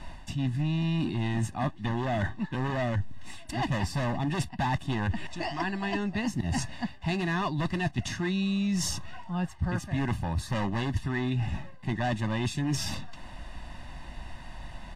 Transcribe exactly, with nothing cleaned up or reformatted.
T V is up. There we are. There we are. Okay, so I'm just back here, just minding my own business, hanging out, looking at the trees. Oh, it's perfect. It's beautiful. So wave three, congratulations.